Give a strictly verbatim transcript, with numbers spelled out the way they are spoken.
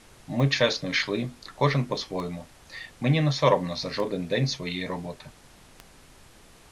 Ми чесно йшли, кожен по-своєму. Мені не соромно за жоден день своєї роботи.